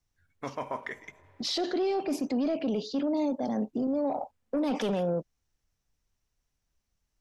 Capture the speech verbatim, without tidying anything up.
Ok. Yo creo que si tuviera que elegir una de Tarantino, una que me